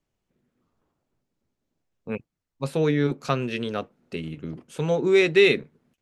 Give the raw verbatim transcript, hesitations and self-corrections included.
うん。まあ、そういう感じになっている。その上で、